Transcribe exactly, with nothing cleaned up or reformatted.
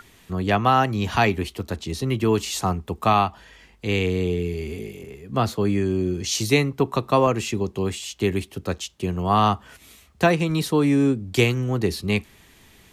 山に入る人たちですね、漁師さんとか、えー、まあそういう自然と関わる仕事をしている人たちっていうのは、大変にそういう弦をですね、